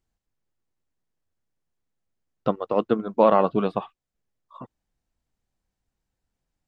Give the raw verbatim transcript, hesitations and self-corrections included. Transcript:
طب ما تعض من البقرة على طول يا صاحبي.